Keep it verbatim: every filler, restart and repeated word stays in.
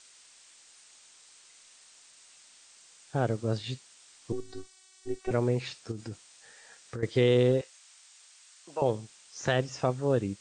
Cara, eu gosto de tudo, literalmente tudo. Porque, bom, séries favoritas.